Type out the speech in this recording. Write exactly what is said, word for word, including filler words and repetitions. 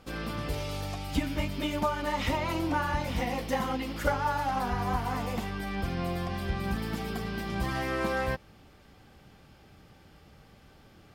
You make me wanna hang my head down and cry.